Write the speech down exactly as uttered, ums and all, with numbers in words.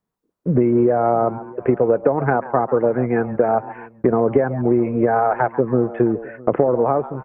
the, uh, the people that don't have proper living. And, uh, you know, again, we uh, have to move to affordable housing